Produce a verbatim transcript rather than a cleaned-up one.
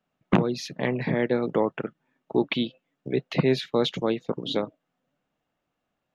twice and had a daughter, Cookie, with his first wife Rosa.